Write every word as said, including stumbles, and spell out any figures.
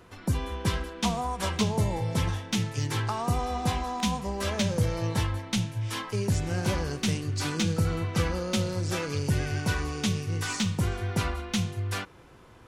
All the gold in all the world is nothing to possess.